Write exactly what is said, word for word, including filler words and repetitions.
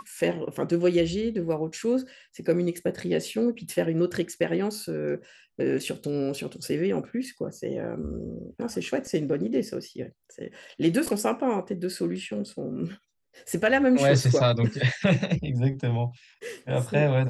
faire, enfin, de voyager, de voir autre chose. C'est comme une expatriation, et puis de faire une autre expérience euh, euh, sur, ton, sur ton C V en plus, quoi. C'est, euh... non, c'est chouette, c'est une bonne idée, ça aussi. Ouais. C'est... Les deux sont sympas, hein, tes deux solutions sont... C'est pas la même ouais, chose. Ouais, c'est quoi. Ça, donc exactement. Et après, ouais,